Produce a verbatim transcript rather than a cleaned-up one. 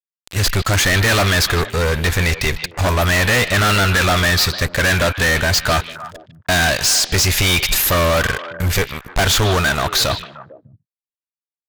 jag skulle kanske en del av mig skulle uh, definitivt hålla med dig. En annan del av mig så tycker ändå att det är ganska uh, specifikt för, för personen också.